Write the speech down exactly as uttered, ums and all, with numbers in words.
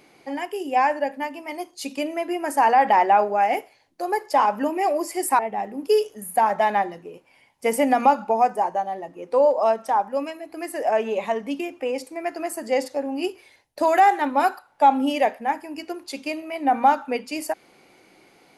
ना कि याद रखना कि मैंने चिकन में भी मसाला डाला हुआ है, तो मैं चावलों में उस हिसाब से डालूं कि ज्यादा ना लगे। जैसे नमक बहुत ज्यादा ना लगे, तो अ, चावलों में मैं तुम्हें स- अ, ये हल्दी के पेस्ट में मैं तुम्हें सजेस्ट करूंगी थोड़ा नमक कम ही रखना, क्योंकि तुम चिकन में नमक मिर्ची